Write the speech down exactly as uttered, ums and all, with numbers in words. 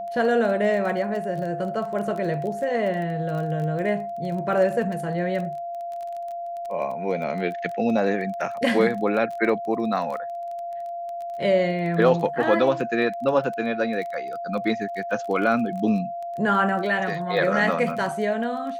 Ya lo logré varias veces, lo de tanto esfuerzo que le puse, lo, lo logré. Y un par de veces me salió bien. Oh, bueno, a ver, te pongo una desventaja. Puedes volar, pero por una hora. Eh, pero ojo, ojo, no vas a tener, no vas a tener daño de caída. O sea, no pienses que estás volando y ¡boom! No, no, claro, como que una vez no, que no, estaciono, no.